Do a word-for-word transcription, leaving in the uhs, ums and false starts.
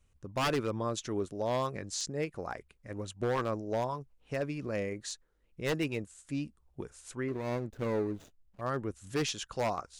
The body of the monster was long and snake-like, and was borne on long, heavy legs, ending in feet with three long toes, armed with vicious claws.